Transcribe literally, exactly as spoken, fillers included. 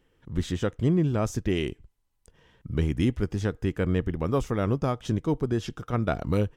විශේෂඥයින් ඉල්ලා සිටේ. මෙහිදී ප්‍රතිශක්තිකරණය පිළිබඳ ඔස්ට්‍රේලියානු තාක්ෂණික උපදේශක කණ්ඩායම